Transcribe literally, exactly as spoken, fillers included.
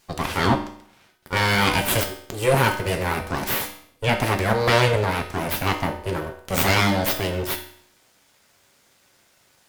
with the help. Uh, it's just, you have to be in the right place. You have to have your mind in the right place. You have to, you know, desire those things.